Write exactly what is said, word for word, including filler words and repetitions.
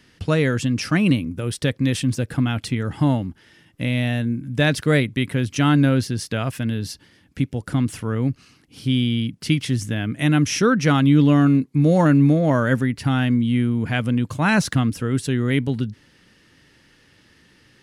players and training those technicians that come out to your home. And that's great because John knows his stuff, and as people come through, he teaches them. And I'm sure, John, you learn more and more every time you have a new class come through, so you're able to